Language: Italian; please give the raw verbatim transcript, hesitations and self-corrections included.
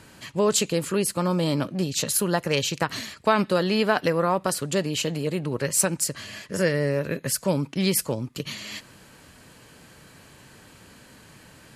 Voci che influiscono meno, dice, sulla crescita. Quanto all'I V A, l'Europa suggerisce di ridurre sanzio- eh, scont- gli sconti.